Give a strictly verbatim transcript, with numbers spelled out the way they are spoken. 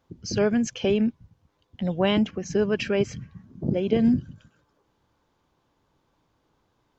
Servants came and went with silver trays laden